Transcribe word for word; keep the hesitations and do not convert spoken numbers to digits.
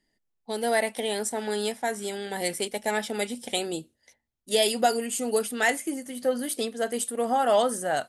Quando eu era criança, a mãe fazia uma receita que ela chama de creme. E aí o bagulho tinha um gosto mais esquisito de todos os tempos, a textura horrorosa.